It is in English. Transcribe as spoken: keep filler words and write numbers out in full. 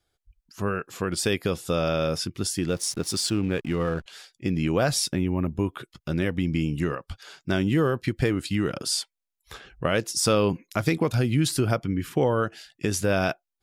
for for the sake of uh, simplicity, let's let's assume that you're in the U S and you want to book an Airbnb in Europe. Now, in Europe, you pay with euros, right? So I think what used to happen before is that